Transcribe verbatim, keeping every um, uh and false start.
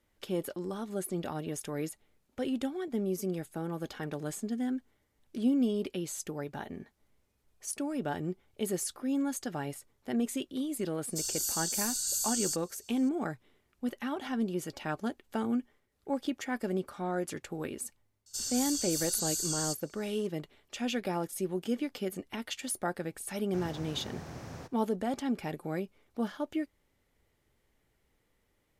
Kids love listening to audio stories, but you don't want them using your phone all the time to listen to them. You need a Story Button. Story Button is a screenless device that makes it easy to listen to kid podcasts, audiobooks, and more without having to use a tablet, phone, or keep track of any cards or toys. Fan favorites like Miles the Brave and Treasure Galaxy will give your kids an extra spark of exciting imagination, while the bedtime category will help your